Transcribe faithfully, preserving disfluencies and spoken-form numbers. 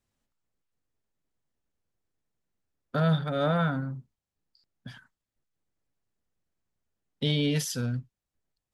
Aham. Isso.